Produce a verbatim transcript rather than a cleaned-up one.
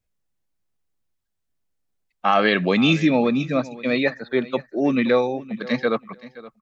A ver, buenísimo, buenísimo, así que me digas que soy el top uno y luego competencia de otros.